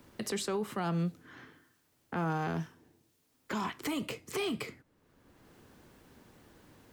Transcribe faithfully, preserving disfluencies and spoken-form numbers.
or so from, uh, God, think, think.